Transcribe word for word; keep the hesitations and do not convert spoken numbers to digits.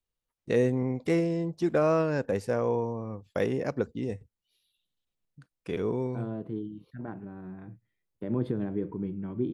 Vậy cái trước đó tại sao phải áp lực dữ vậy? Kiểu Ờ, thì căn bản là cái môi trường làm việc của mình nó bị